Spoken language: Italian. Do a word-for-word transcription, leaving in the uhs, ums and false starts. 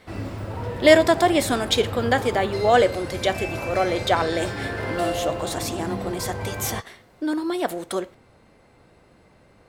Le rotatorie sono circondate da aiuole punteggiate di corolle gialle. Non so cosa siano con esattezza. Non ho mai avuto il